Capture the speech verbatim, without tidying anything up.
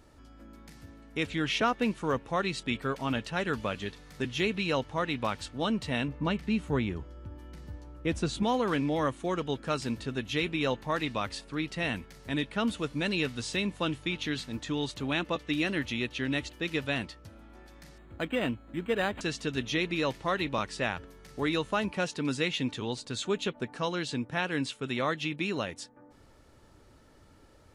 If you're shopping for a party speaker on a tighter budget, the J B L PartyBox one ten might be for you. It's a smaller and more affordable cousin to the J B L PartyBox three ten, and it comes with many of the same fun features and tools to amp up the energy at your next big event. Again, you get access to the J B L PartyBox app, where you'll find customization tools to switch up the colors and patterns for the R G B lights.